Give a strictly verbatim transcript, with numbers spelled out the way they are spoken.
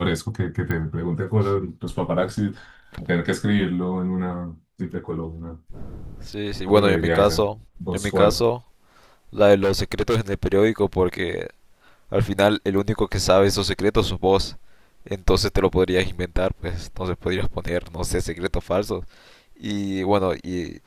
Fresco que, que te pregunte por los paparazzi, tener que escribirlo en una simple columna, Sí, sí, bueno, en mi correría esa caso, en voz mi suave. caso, la de los secretos en el periódico, porque al final el único que sabe esos secretos sos vos. Entonces te lo podrías inventar, pues, entonces podrías poner, no sé, secretos falsos. Y bueno, y